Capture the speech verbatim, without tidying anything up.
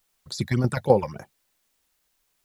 kaksikymmentäkolme